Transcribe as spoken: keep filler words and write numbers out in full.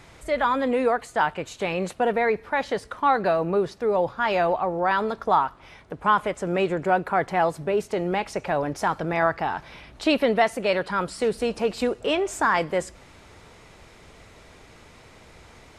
On the New York Stock Exchange, but a very precious cargo moves through Ohio around the clock. The profits of major drug cartels based in Mexico and South America. Chief Investigator Tom Soucy takes you inside this